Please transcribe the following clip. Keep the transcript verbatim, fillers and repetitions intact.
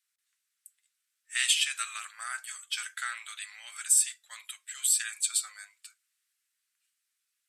Esce dall'armadio cercando di muoversi quanto più silenziosamente.